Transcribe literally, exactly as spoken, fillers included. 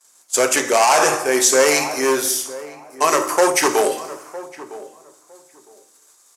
Such a God, they say, is unapproachable.